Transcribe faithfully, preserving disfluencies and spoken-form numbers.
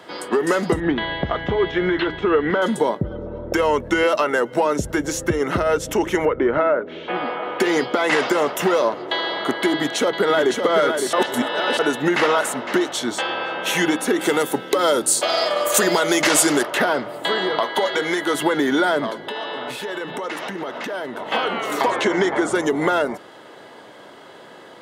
Remember me, I told you niggas to remember. They don't do it on their ones, they just stay in herds, talking what they heard. They ain't banging, they on Twitter, cause they be chirping like they birds. The others moving like some bitches, you they taking them for birds. Free my niggas in the can, I got them niggas when they land. Yeah, them brothers be my gang, fuck your niggas and your man.